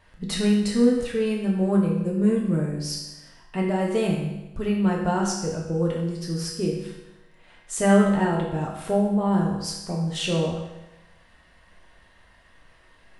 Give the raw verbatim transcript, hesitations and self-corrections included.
Between two and three in the morning the moon rose, and I then, putting my basket aboard a little skiff, sailed out about four miles from the shore.